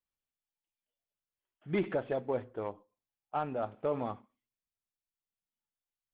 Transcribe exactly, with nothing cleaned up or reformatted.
Visca se ha puesto. Anda, toma.